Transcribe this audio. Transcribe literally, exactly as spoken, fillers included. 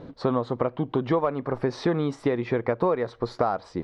Sono soprattutto giovani professionisti e ricercatori a spostarsi.